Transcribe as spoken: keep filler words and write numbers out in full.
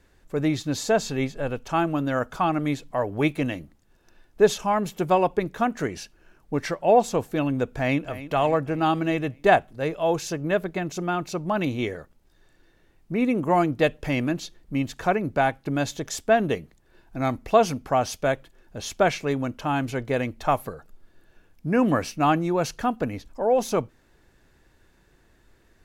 for these necessities at a time when their economies are weakening. This harms developing countries, which are also feeling the pain of dollar-denominated debt. They owe significant amounts of money here. Meeting growing debt payments means cutting back domestic spending, an unpleasant prospect, especially when times are getting tougher. Numerous non-U S companies are also